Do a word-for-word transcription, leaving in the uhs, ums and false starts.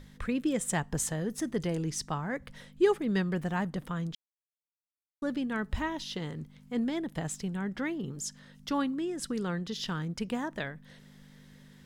Previous episodes of the Daily Spark, you'll remember that I've defined living our passion and manifesting our dreams. Join me as we learn to shine together.